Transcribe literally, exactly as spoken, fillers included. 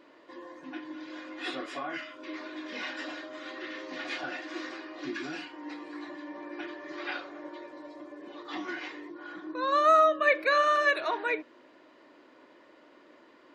Start a fire? Yeah. Hi. You good? Oh my god! Oh my